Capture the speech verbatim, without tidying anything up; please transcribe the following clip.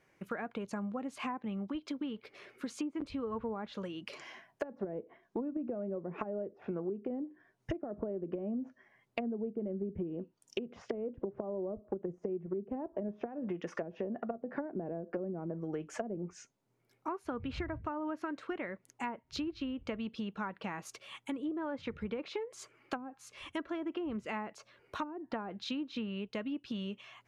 for updates on what is happening week to week for Season two Overwatch League. That's right. We'll be going over highlights from the weekend, pick our play of the games, and the weekend M V P. Each stage will follow up with a stage recap and a strategy discussion about the current meta going on in the league settings. Also, be sure to follow us on Twitter at G G W P Podcast and email us your predictions, thoughts, and play of the games at pod dot g g w p